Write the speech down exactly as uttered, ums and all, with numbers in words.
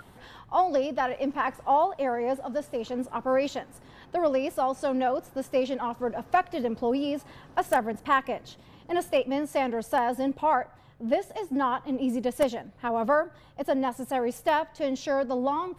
only that it impacts all areas of the station's operations. The release also notes the station offered affected employees a severance package. In a statement, Sanders says, in part, this is not an easy decision. However, it's a necessary step to ensure the long